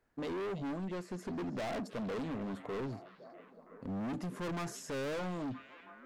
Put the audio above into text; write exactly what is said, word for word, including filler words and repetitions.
meio ruim de acessibilidade também, algumas coisas. Muita informação